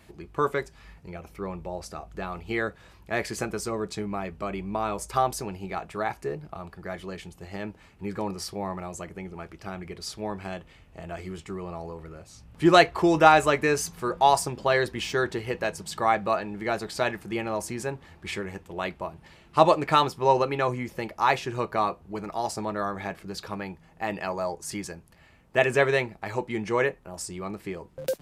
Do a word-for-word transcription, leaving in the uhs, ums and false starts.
will be perfect. And you got a throw and ball stop down here. I actually sent this over to my buddy Miles Thompson when he got drafted. Um, congratulations to him. And he's going to the Swarm, and I was like, I think it might be time to get a Swarm head, and uh, he was drooling all over this. If you like cool dies like this for awesome players, be sure to hit that subscribe button. If you guys are excited for the N L L season, be sure to hit the like button. How about in the comments below, let me know who you think I should hook up with an awesome Under Armour head for this coming N L L season. That is everything. I hope you enjoyed it, and I'll see you on the field.